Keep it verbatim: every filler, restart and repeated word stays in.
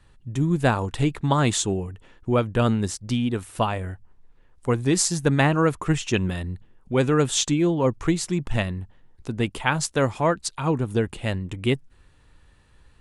Do thou take my sword, who have done this deed of fire. For this is the manner of Christian men, whether of steel or priestly pen, that they cast their hearts out of their ken to get